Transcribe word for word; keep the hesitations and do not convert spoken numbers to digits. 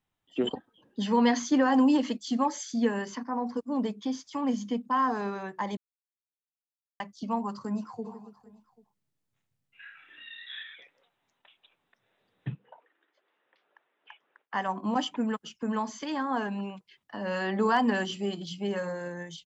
Je vous remercie, Lohan. Oui, effectivement, si euh, certains d'entre vous ont des questions, n'hésitez pas euh, à les poser en activant votre micro. Votre micro. Alors, moi, je peux me, je peux me lancer. Hein. Euh, Lohan, je vais, je vais, euh, je